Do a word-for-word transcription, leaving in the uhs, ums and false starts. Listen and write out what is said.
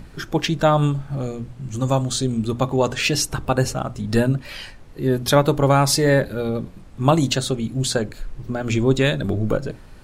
Už počítám, znova musím zopakovat šestapadesátý den. Třeba to pro vás je malý časový úsek v mém životě, nebo vůbec